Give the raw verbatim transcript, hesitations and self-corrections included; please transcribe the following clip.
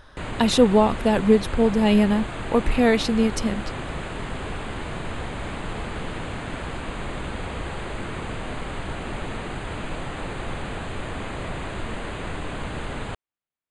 I shall walk that ridgepole, Diana, or perish in the attempt.